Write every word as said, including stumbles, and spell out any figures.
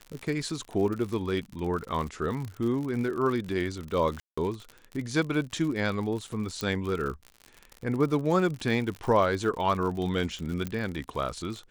A case is quoted of the late Lord Antrim, who, in the early days of dog shows, exhibited two animals from the same litter, and with the one obtained a prize or honorable mention in the dandy classes,